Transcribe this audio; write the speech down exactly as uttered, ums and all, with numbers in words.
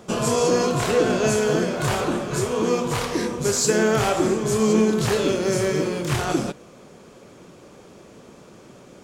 مسابوك